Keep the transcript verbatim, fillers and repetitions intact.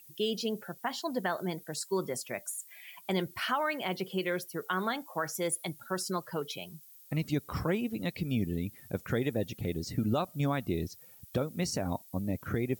engaging professional development for school districts, and empowering educators through online courses and personal coaching. And if you're craving a community of creative educators who love new ideas, don't miss out on their Creative